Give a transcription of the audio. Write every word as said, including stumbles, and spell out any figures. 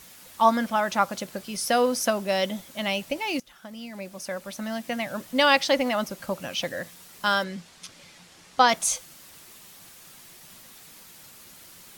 almond flour chocolate chip cookies. So, so good. And I think I used honey or maple syrup or something like that in there. Or, no, actually, I think that one's with coconut sugar. Um, but